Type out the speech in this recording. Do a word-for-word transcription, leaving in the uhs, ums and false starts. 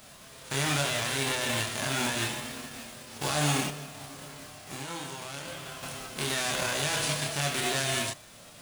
فينبغي علينا أن نتأمل وأن ننظر إلى آيات كتاب الله